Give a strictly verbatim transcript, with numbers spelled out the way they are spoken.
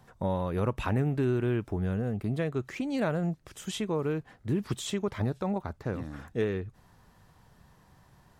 어, 여러 반응들을 보면은 굉장히 그 퀸이라는 수식어를 늘 붙이고 다녔던 것 같아요. 예. 예.